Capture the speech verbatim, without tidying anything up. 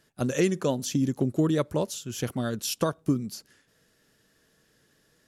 Aan de ene kant zie je de Concordiaplatz, dus zeg maar het startpunt